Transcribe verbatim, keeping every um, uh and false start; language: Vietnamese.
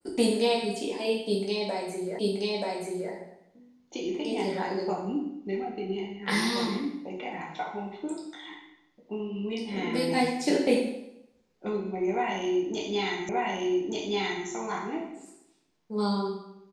Tìm nghe thì chị hay tìm nghe bài gì ạ? Tìm nghe bài gì ạ? Chị thích nghe nhạc Hải Tuấn, nếu mà tìm nghe Hải à. Tuấn với cả Phạm Hồng Phước, um, Nguyên Hà. Bên tay trữ tình. Ừ, mấy cái bài nhẹ nhàng, cái bài nhẹ nhàng sâu lắng ấy. Vâng.